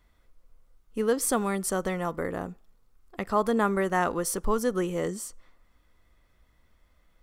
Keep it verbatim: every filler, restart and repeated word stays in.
He lives somewhere in southern Alberta. I called a number that was supposedly his.